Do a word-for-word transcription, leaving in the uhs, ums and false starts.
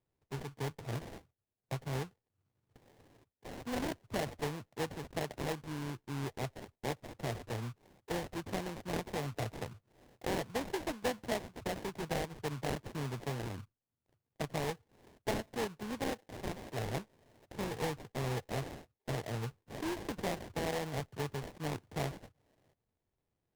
is a good test, okay? Unit testing, which is called I D E F F testing, is determines natural infection. Uh, this is a good test, especially if you've always been vaccinated early, okay? Doctor Dita Kessler, K H A S L A, she suggests following up with a snake test